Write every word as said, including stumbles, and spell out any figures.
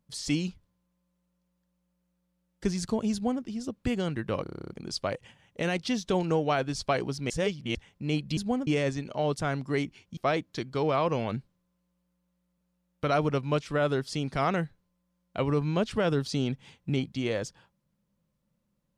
C. Because he's going, he's one of the, he's a big underdog in this fight, and I just don't know why this fight was made. Nate Diaz, one of the, he has an all-time great fight to go out on, but I would have much rather have seen Conor. I would have much rather have seen Nate Diaz.